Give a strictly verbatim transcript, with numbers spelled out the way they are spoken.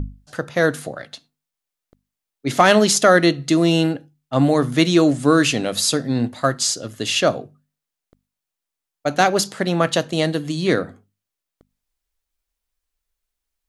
prepared for it. We finally started doing a more video version of certain parts of the show, but that was pretty much at the end of the year.